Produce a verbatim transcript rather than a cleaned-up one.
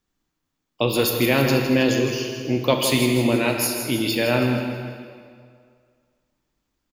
Els aspirants admesos, un cop siguin nomenats, iniciaran